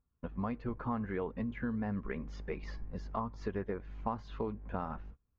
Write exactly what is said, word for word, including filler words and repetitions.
Of mitochondrial intermembrane space is oxidative phosphodiesterase.